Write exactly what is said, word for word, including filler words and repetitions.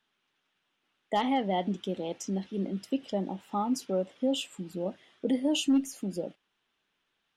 Daher werden die Geräte nach ihren Entwicklern auch Farnsworth-Hirsch-Fusor oder Hirsch-Mix-Fusor.